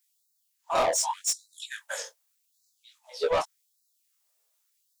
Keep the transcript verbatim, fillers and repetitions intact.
あ、そうです。大丈夫。